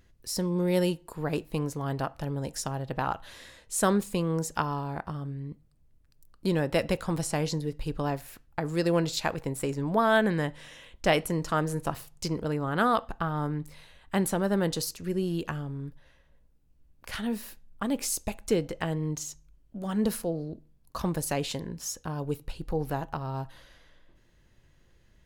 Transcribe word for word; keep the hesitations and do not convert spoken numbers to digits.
some really great things lined up that I'm really excited about. Some things are, um, you know, they're, they're conversations with people I've I really wanted to chat with in season one, and the dates and times and stuff didn't really line up. Um, and some of them are just really um, kind of unexpected and wonderful conversations uh, with people that are